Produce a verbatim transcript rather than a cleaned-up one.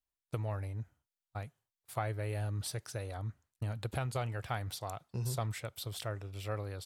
the morning, like five a.m., six a.m. You know, it depends on your time slot. Mm-hmm. Some ships have started as early as